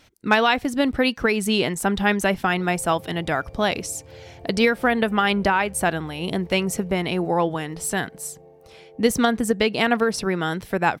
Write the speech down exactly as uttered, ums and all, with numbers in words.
My life has been pretty crazy, and sometimes I find myself in a dark place. A dear friend of mine died suddenly, and things have been a whirlwind since. This month is a big anniversary month for that